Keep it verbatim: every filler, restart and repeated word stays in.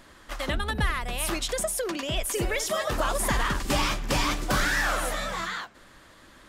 Ito na mga mare. Switch na sa sulit. Silver Swan, wow, sarap! Get, get, wow! Sarap!